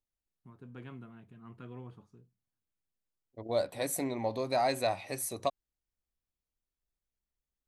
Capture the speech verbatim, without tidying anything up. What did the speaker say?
وهتبقى جامدة معاك يعني عن تجربة شخصية. هو تحس ان الموضوع ده عايز احس طبعا.